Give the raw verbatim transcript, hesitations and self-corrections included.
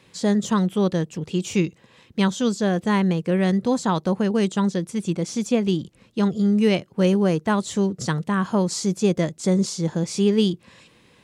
生创作的主题曲，描述着在每个人多少都会伪装着自己的世界里，用音乐娓娓道出长大后世界的真实和犀利。